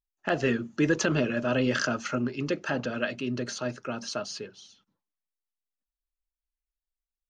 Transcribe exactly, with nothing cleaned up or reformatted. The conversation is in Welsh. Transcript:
Heddiw, bydd y tymheredd ar ei uchaf rhwng un deg pedwar ag un deg saith gradd Celsius.